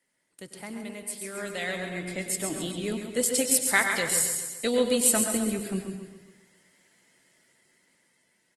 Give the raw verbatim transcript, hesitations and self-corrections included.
The ten minutes here or there when your kids don't need you, this takes practice. It will be something you can